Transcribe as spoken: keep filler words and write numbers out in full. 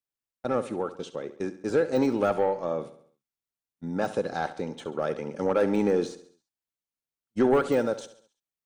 I don't know if you work this way. Is, is there any level of method acting to writing? And what I mean is, you're working on that